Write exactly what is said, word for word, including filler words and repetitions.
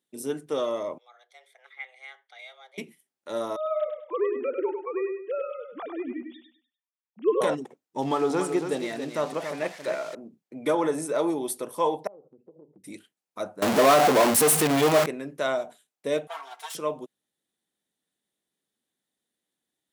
نزلت مرتين في الناحية اللي هي الطيبة دي. آه كان هما لذاذ جدا، يعني انت هتروح هناك الجو لذيذ قوي واسترخاء وبتاع كتير. حتى انت بقى تبقى مسيستم يومك ان انت تاكل وتشرب